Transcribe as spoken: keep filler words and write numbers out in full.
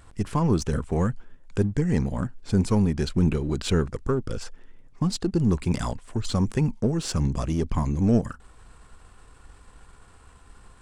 It follows, therefore, that Barrymore, since only this window would serve the purpose, must have been looking out for something or somebody upon the moor.